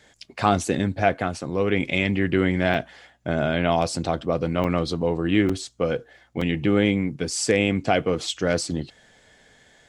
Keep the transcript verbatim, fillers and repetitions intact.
constant impact, constant loading, and you're doing that. Uh, you know, Austin talked about the no-nos of overuse, but when you're doing the same type of stress and you